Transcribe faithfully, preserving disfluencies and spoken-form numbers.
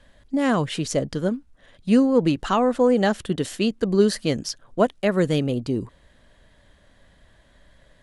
"Now," she said to them, "you will be powerful enough to defeat the Blueskins, whatever they may do."